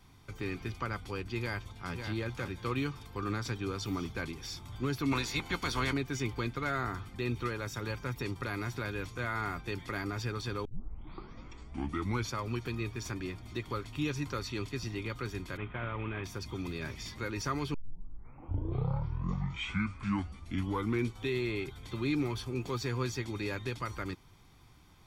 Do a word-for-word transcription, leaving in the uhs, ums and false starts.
pertinentes para poder llegar allí al territorio con unas ayudas humanitarias. Nuestro municipio pues obviamente se encuentra dentro de las alertas tempranas, la alerta temprana cero cero uno, donde hemos estado muy pendientes también de cualquier situación que se llegue a presentar en cada una de estas comunidades. Realizamos un municipio. Igualmente tuvimos un consejo de seguridad departamental